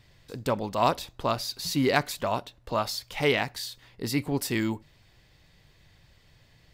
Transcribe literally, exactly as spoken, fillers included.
double dot plus cx dot plus kx is equal to